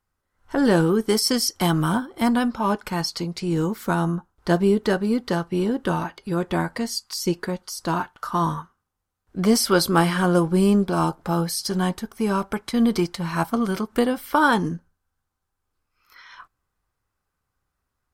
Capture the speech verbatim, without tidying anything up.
Hello, this is Emma, and I'm podcasting to you from w w w dot your darkest secrets dot com. This was my Halloween blog post, and I took the opportunity to have a little bit of fun.